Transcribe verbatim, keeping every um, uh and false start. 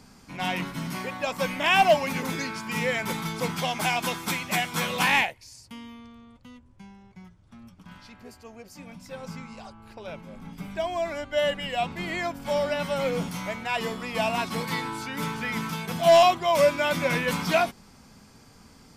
knife. It doesn't matter when you reach the end, so come have a seat and relax. She pistol whips you and tells you you're clever. Don't worry, baby, I'll be here forever. And now you realize you're in too deep. It's all going under. You just